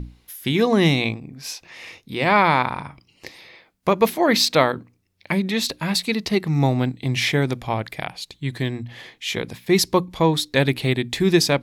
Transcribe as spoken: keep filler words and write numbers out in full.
Feelings. Yeah. But before I start, I just ask you to take a moment and share the podcast. You can share the Facebook post dedicated to this episode